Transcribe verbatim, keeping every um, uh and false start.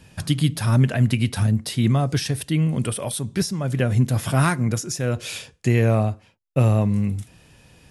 digital mit einem digitalen Thema beschäftigen und das auch so ein bisschen mal wieder hinterfragen. Das ist ja der ähm,